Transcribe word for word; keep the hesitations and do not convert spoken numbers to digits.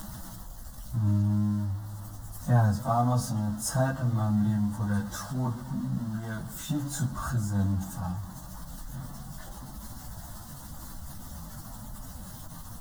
Ja, es war noch so eine Zeit in meinem Leben, wo der Tod mir viel zu präsent war.